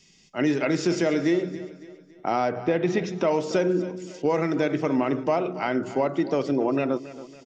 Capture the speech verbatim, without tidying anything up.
anesthesiology, uh, thirty-six thousand four hundred thirty for Manipal and forty thousand one hundred